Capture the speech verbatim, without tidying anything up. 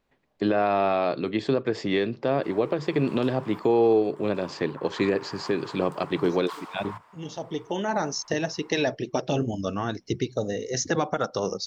La, lo que hizo la presidenta, igual parece que no les aplicó un arancel, o si se, se, se los aplicó igual al final. Nos aplicó un arancel, así que le aplicó a todo el mundo, ¿no? El típico de, este va para todos.